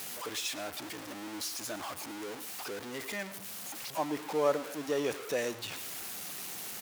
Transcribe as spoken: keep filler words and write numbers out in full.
akkor is csináltunk egy mínusz tizenhat millió környékén, amikor ugye jött egy